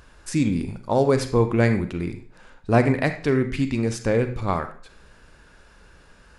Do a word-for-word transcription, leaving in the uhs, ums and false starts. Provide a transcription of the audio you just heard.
Celie always spoke languidly, like an actor repeating a stale part.